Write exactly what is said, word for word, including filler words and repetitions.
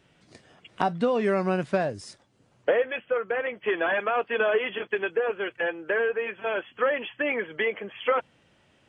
Abdul, you're on Run and Fez. Hey, Mister Bennington, I am out in uh, Egypt in the desert, and there are these uh, strange things being constructed.